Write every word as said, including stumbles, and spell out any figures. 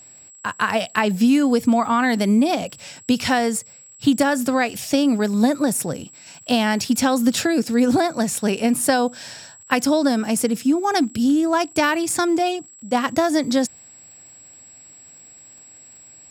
I, I view with more honor than Nick, because he does the right thing relentlessly and he tells the truth relentlessly. And so I told him, I said, if you want to be like Daddy someday, that doesn't just